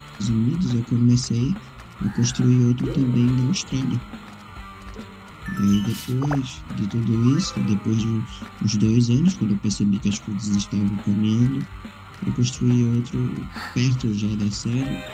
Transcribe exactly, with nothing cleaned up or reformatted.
Estados Unidos, eu comecei a construir outro também na Austrália. Aí depois de tudo isso, depois de uns, uns dois anos, quando eu percebi que as coisas estavam caminhando, eu construí outro perto já da série.